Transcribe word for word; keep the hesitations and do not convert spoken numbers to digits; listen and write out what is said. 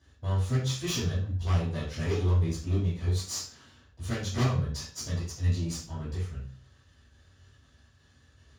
While French fishermen plied their trade along these gloomy coasts, the French government spent its energies on a different.